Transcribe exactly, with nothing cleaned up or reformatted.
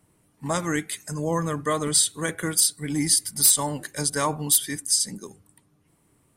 Maverick and Warner Brothers Records released the song as the album's fifth single.